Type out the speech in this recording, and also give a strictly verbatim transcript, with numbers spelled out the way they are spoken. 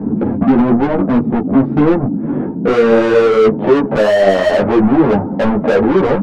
de revoir un concert euh, qui est à, à venir en Italie. Hein.